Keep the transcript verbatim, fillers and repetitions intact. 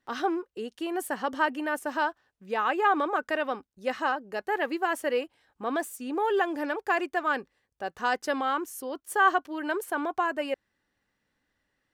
अहम् एकेन सहभागिना सह व्यायामम् अकरवम् यः गतरविवासरे मम सीमोल्लङ्घनं कारितवान् तथा च मां सोत्साहपूर्णं समपादयत्।